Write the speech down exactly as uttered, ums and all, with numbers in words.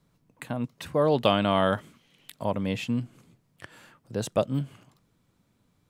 can twirl down our automation with this button.